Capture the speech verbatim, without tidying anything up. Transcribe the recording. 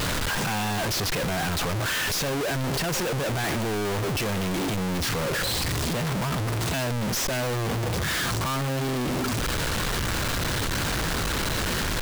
Uh, let's just get that out as well. So um, tell us a little bit about your journey in this work. Yeah, wow. Um, so I